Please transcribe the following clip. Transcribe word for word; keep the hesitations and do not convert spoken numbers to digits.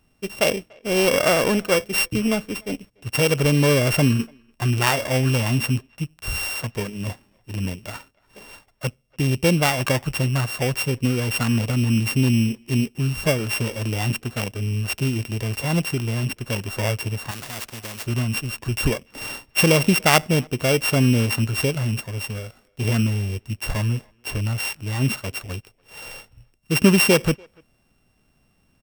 det kan prøve at undgå, at det stigner fuldstændig. Du taler på den måde også om, om leg og læring som dybt forbundne elementer. Og det er den vej, jeg godt kunne tænke mig at fortsætte ned af sammen med dig, nemlig sådan en, en udfoldelse af læringsbegrebet, måske et lidt alternativt læringsbegreb i forhold til det fremherskende dansk uddannelseskultur. Så lad os lige starte med et begreb, som, som du selv har introduceret, det her med de tomme tønders læringsretorik. Hvis nu vi ser på